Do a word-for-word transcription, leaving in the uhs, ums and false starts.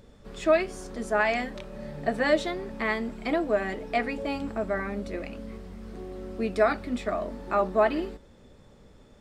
choice, desire, aversion, and, in a word, everything of our own doing. We don't control our body,